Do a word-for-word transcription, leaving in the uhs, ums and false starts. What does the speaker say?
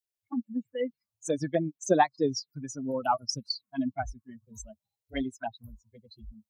Fantastic. So to have been selected for this award out of such an impressive group is like really special. It's a big achievement.